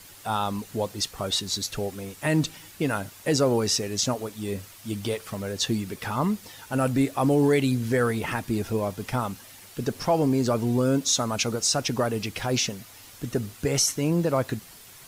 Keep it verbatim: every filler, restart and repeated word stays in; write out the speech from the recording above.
um, what this process has taught me. And, you know, as I've always said, it's not what you, you get from it, it's who you become. And I'd be, I'm already very happy of who I've become. But the problem is I've learned so much. I've got such a great education. But the best thing that I could